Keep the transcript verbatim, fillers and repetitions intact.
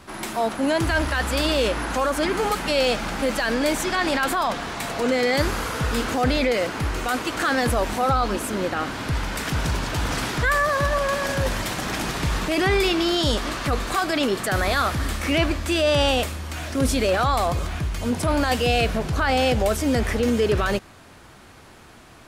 어, 공연장까지 걸어서 일 분밖에 되지 않는 시간이라서 오늘은 이 거리를 만끽하면서 걸어가고 있습니다. 아 베를린이 벽화 그림 있잖아요. 그래비티의 도시래요. 엄청나게 벽화에 멋있는 그림들이 많이